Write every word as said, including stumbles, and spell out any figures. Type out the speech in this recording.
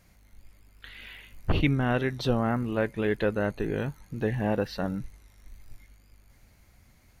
He married Joan Legg later that year; they had a son.